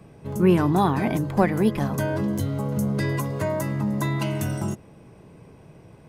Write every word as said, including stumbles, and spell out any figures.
Rio Mar in Puerto Rico.